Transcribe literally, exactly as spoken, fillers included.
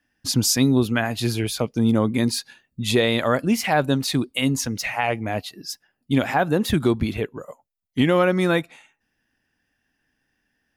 some singles matches or something, you know, against Jay, or at least have them two in some tag matches. You know, have them two go beat Hit Row. You know what I mean? Like,